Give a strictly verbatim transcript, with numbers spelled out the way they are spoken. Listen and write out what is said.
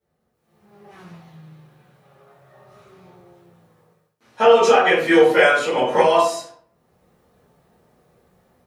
Hello track and field fans from across